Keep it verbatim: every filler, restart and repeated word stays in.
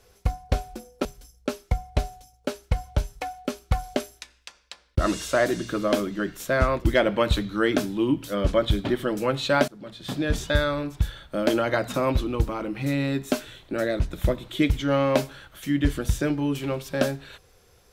I'm excited because of all the great sounds. We got a bunch of great loops, a bunch of different one-shots, a bunch of snare sounds. Uh, you know, I got toms with no bottom heads. You know, I got the funky kick drum, a few different cymbals, you know what I'm saying?